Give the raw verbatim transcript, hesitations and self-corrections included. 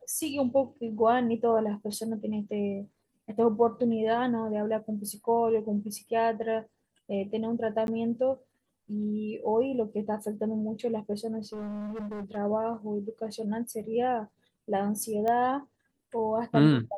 sigue un poco igual, ni todas las personas tienen este, esta oportunidad, ¿no? De hablar con un psicólogo, con un psiquiatra, eh, tener un tratamiento. Y hoy lo que está afectando mucho a las personas en el trabajo educacional sería la ansiedad o hasta mm. la